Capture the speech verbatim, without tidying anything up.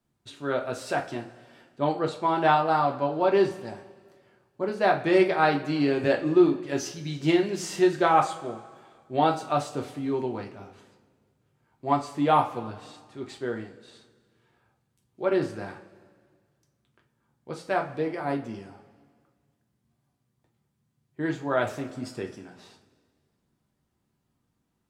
Just for a, a second. Don't respond out loud, but what is that? What is that big idea that Luke, as he begins his gospel, wants us to feel the weight of? Wants Theophilus to experience? What is that? What's that big idea? Here's where I think he's taking us.